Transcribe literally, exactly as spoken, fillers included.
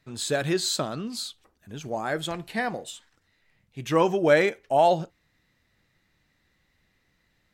and set his sons and his wives on camels. He drove away all